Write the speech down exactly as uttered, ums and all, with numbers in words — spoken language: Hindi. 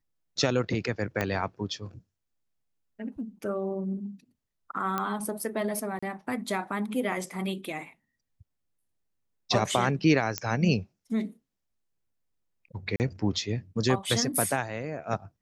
चलो ठीक है, फिर पहले आप पूछो। तो आ, सबसे पहला सवाल है आपका, जापान की राजधानी क्या है? Japan option. की राजधानी। हम्म। ओके, पूछिए। मुझे वैसे ऑप्शंस। पता है।